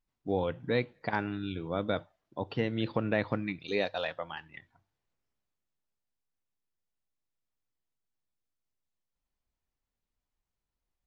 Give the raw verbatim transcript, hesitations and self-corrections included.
โหวตด้วยกันหรือว่าแบบโอเคมีคนใดคนหนึ่งเลือกอะไรประมาณเนี้ยครับ